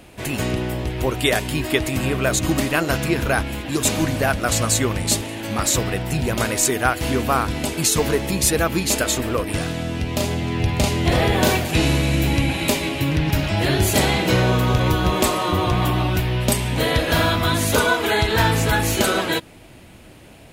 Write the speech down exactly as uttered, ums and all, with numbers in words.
Porque aquí que tinieblas cubrirán la tierra y oscuridad las naciones, mas sobre ti amanecerá Jehová, y sobre ti será vista su gloria. He aquí, el Señor derrama sobre las naciones.